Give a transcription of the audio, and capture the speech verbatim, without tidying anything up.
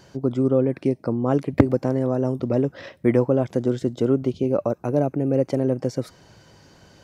आपको जू वॉलेट की एक कमाल की ट्रिक बताने वाला हूं। तो भाई लोग वीडियो को लास्ट तक जरूर से जरूर देखिएगा। और अगर आपने मेरा चैनल अभी तक सब्सक्राइब